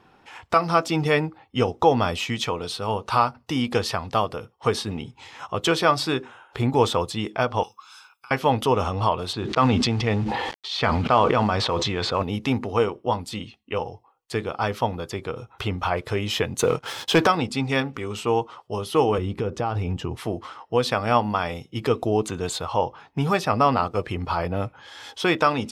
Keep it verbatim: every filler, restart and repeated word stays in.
当他今天有购买需求的时候，他第一个想到的会是你、哦、就像是苹果手机 Apple iPhone 做得很好的是，当你今天想到要买手机的时候，你一定不会忘记有这个 iPhone 的这个品牌可以选择。所以当你今天比如说我作为一个家庭主妇，我想要买一个锅子的时候，你会想到哪个品牌呢？所以当你